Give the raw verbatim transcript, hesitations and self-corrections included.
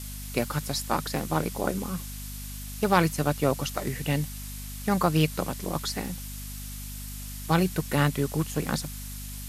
ja katsastaakseen valikoimaa ja valitsevat joukosta yhden, jonka viittovat luokseen. Valittu kääntyy kutsujansa